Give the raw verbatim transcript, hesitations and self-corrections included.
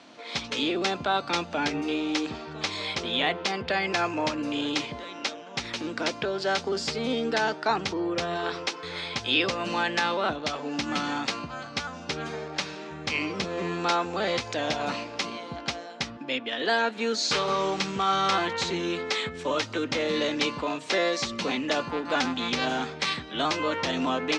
You ain't pa company. Ya denta ina money. Nkatoza kusinga kambura. Iwe mwana wa bahuma. Mm, mamweta. Baby, I love you so much. For today, let me confess. Kwenda kugambia. Longo time I've been